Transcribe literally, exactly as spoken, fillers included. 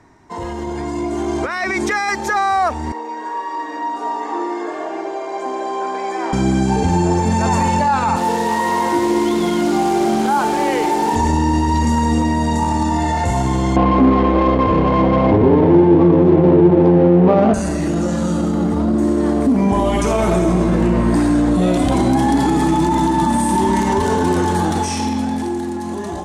Vai Vincenzo!